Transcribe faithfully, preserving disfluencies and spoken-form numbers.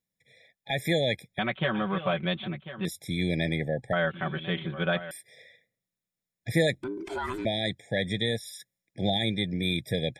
I feel like, and I can't remember I if like, I've mentioned this to you in any of our prior conversations, but I, I feel like my prejudice blinded me to the